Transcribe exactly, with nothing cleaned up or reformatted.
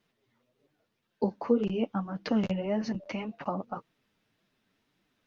ukuriye amatorero ya Zion Temple